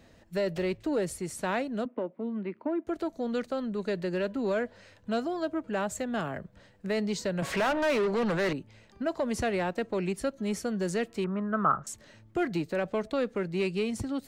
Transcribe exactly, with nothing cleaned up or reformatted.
dhe drejtuesi i saj në popull ndikoi për të kundërtën duke degraduar në dhunë dhe përplasje me armë. Vendi ishte në flang nga jugu në veri. Në komisariate policët nisën dezertimin në mas. Përditë raportoi për djegje institucion